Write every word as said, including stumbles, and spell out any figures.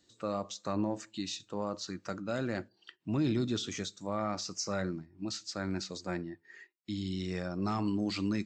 обстановки, ситуации и так далее. Мы, люди, существа социальные, мы социальные создания. И нам нужны